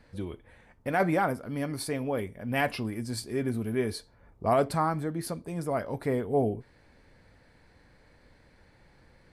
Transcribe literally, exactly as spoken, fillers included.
do it. And I'll be honest, I mean, I'm the same way. And naturally, it's just, it is what it is. A lot of times there'll be some things like, okay, oh,